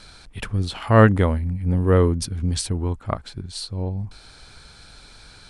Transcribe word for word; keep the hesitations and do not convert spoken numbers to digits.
It was hard going in the roads of Mister Wilcox's soul.